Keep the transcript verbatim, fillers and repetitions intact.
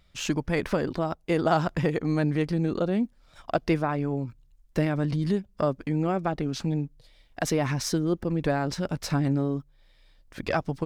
psykopatforældre, eller øh, man virkelig nyder det, ikke? Og det var jo, da jeg var lille og yngre, var det jo sådan en... Altså, jeg har siddet på mit værelse og tegnet, apropos